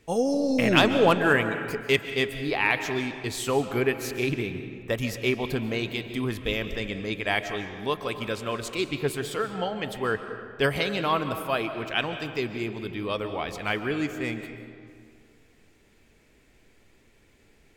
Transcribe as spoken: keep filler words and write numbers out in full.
Oh. And I'm wondering if, if he actually is so good at skating that he's able to make it, do his Bam thing and make it actually look like he doesn't know how to skate, because there's certain moments where they're hanging on in the fight, which I don't think they'd be able to do otherwise. And I really think